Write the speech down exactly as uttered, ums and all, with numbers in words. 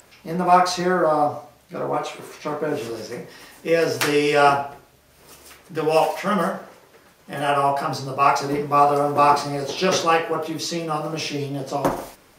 In the box here, uh, you gotta watch for sharp edges, I think, is the uh, DeWalt trimmer, and that all comes in the box. I didn't bother unboxing it. It's just like what you've seen on the machine. It's all